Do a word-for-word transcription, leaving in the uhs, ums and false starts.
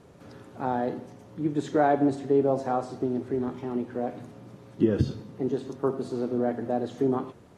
Uh, you've described Mister Daybell's house as being in Fremont County, correct? Yes. And just for purposes of the record, that is Fremont